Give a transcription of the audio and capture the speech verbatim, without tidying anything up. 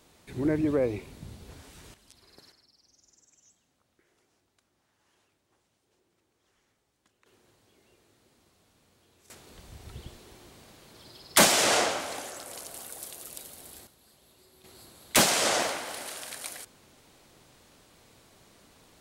Whenever you're ready.